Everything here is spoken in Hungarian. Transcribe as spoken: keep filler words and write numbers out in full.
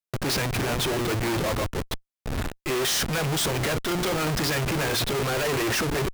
tizenkilenc óta gyűjt adatot. És nem huszonkettőtől, hanem tizenkilenctől már elég sok, egy